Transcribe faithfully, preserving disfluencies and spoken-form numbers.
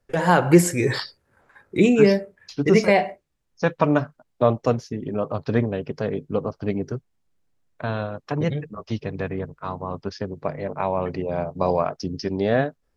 udah habis gitu. Iya, Terus itu jadi saya, kayak saya pernah nonton si Lord of the Ring lah ya, kita Lord of the Ring itu. Eh, kan dia mm-mm, trilogi kan dari yang awal tuh saya lupa yang awal dia bawa cincinnya